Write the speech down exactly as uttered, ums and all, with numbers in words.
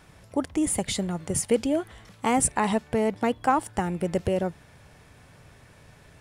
kurti section of this video, as I have paired my kaftan with a pair of